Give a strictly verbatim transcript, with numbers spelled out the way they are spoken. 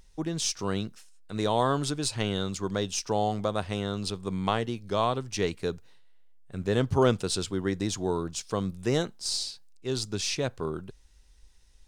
in strength, and the arms of his hands were made strong by the hands of the mighty God of Jacob. And then in parenthesis we read these words, from thence is the shepherd